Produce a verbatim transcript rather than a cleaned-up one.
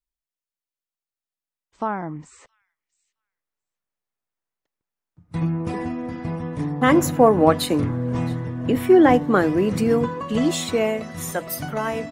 Farms. Thanks for watching. If you like my video, please share, subscribe